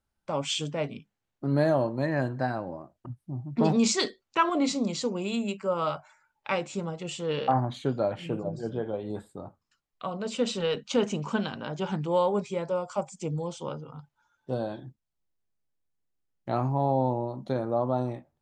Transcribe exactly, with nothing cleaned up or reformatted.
导师带你？没有，没人带我。你你是，但问题是你是唯一一个 I T 吗？就是啊，是的，是的，那个公司。就这个意思。哦，那确实确实挺困难的，就很多问题啊都要靠自己摸索，是吧？对，然后对老板也